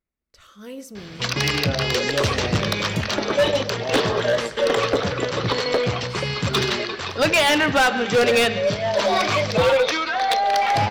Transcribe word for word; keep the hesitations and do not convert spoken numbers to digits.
ties me. Look at Ender Pop joining in.